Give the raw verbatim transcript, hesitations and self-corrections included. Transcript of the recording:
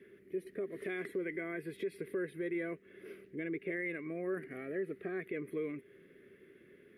Just a couple tasks with it, guys. It's just the first video. I'm going to be carrying it more. Uh, there's a pack influence.